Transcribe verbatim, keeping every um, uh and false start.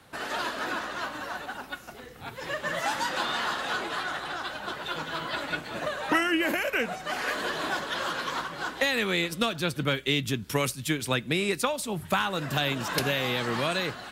Where are you headed? Anyway, it's not just about aged prostitutes like me. It's also Valentine's today, everybody.